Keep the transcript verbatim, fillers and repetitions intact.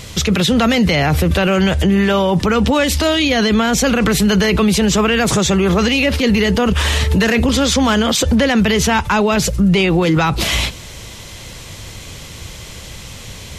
Los que presuntamente aceptaron lo propuesto, y además el representante de Comisiones Obreras, José Luis Rodríguez, y el director de Recursos Humanos de la empresa Aguas de Huelva.